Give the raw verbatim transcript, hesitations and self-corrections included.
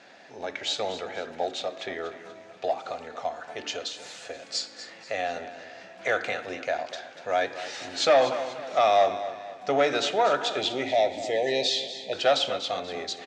like your cylinder head bolts up to your block on your car. It just fits. And air can't leak out, right? So um, the way this works is we have various adjustments on these.